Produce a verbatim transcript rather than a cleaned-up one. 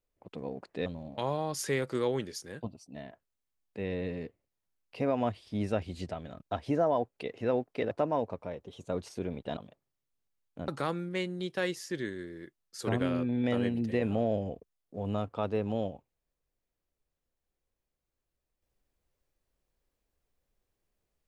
ことが多くて、あの、ああ、制約が多いんですね。そうですね。で、毛はまあ膝、肘ダメなん、あ、膝は OK。膝 OK で頭を抱えて膝打ちするみたいなのなん顔面に対する、それ顔がダメみ面でたいな。も、お腹でも、